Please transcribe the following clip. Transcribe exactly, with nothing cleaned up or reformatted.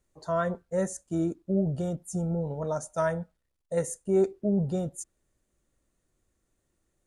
time, eske ou gen ti moun? One last time, eske ou gen ti